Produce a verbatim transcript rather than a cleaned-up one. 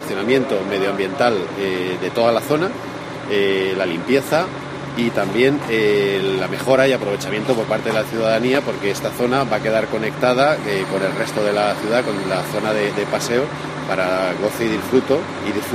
Funcionamiento medioambiental eh, de toda la zona, eh, la limpieza y también eh, la mejora y aprovechamiento por parte de la ciudadanía, porque esta zona va a quedar conectada eh, con el resto de la ciudad, con la zona de, de paseo para goce y disfruto y disfruto